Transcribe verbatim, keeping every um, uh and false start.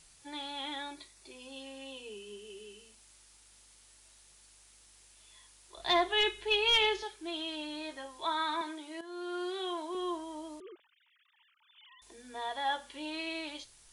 land deep. For every piece of me, the one who, another piece